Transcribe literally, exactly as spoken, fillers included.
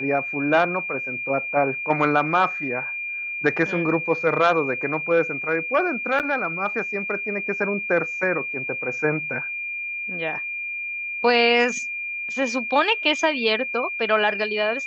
diría fulano presentó a tal, como en la mafia, de que es un grupo cerrado, de que no puedes entrar, y puede entrarle a la mafia, siempre tiene que ser un tercero quien te presenta. Ya. Pues se supone que es abierto, pero la realidad es